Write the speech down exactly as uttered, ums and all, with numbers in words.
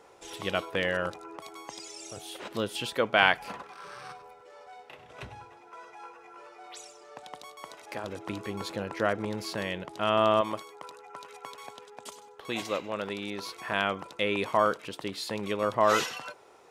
to get up there. Let's, let's just go back. God, the beeping's gonna drive me insane. Um, please let one of these have a heart, just a singular heart.